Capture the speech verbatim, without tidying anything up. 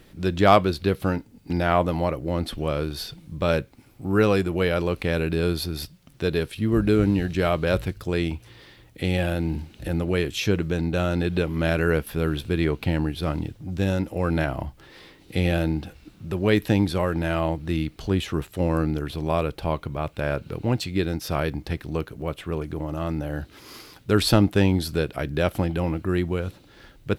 The job is different now than what it once was, but really the way I look at it is, is that if you were doing your job ethically and and the way it should have been done, it doesn't matter if there's video cameras on you then or now. And the way things are now, the police reform, there's a lot of talk about that. But once you get inside and take a look at what's really going on there, there's some things that I definitely don't agree with. But